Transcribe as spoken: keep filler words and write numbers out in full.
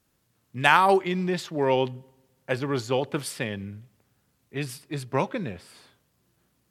now in this world as a result of sin is, is brokenness.